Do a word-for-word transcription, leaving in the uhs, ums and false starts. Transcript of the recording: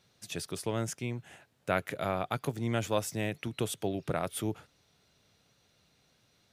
s československým. Tak ako vnímaš vlastne túto spoluprácu?